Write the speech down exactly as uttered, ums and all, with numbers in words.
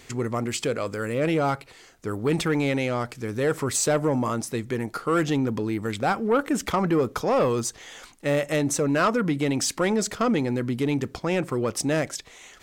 would have understood, oh, they're in Antioch, they're wintering Antioch, they're there for several months, they've been encouraging the believers. That work has come to a close, and, and so now they're beginning, spring is coming, and they're beginning to plan for what's next.